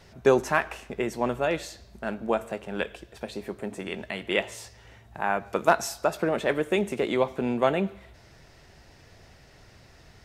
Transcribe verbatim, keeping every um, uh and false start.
Build tack is one of those, and worth taking a look, especially if you're printing in A B S. Uh, but that's, that's pretty much everything to get you up and running.